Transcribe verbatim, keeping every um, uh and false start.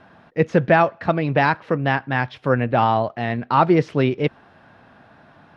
It's about coming back from that match for Nadal. And obviously, if